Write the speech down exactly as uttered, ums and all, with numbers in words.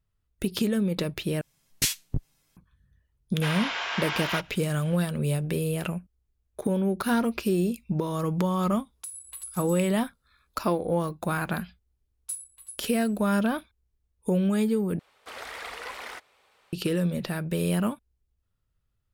Pi kilomita pyera nyo dakika pyera angwen wiya abiro kun ukato ki Boroboro, Awela ka u Agwara. Ki Agwara ungweco kilomita abiro